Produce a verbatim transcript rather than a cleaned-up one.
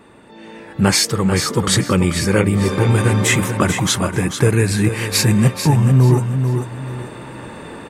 Na stromech obsypaných zralými pomeranči v parku svaté Terezy se nepohnul